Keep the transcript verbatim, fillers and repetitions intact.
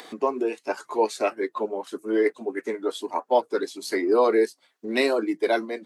Un montón de estas cosas de cómo se es como que tienen los, sus apóstoles, sus seguidores. Neo literalmente